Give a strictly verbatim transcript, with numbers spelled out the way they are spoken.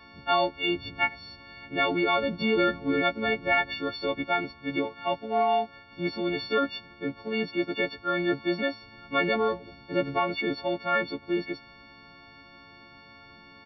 about H T S. Now, we are the dealer, we're not the manufacturer, so if you find this video helpful at all, useful in your search, then please give us a chance to earn your business. My number is at the bottom of the screen this whole time, so please give